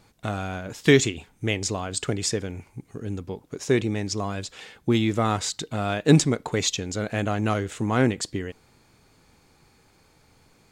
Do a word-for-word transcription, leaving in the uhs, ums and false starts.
uh, thirty men's lives, twenty-seven are in the book, but thirty men's lives where you've asked uh, intimate questions, and, and I know from my own experience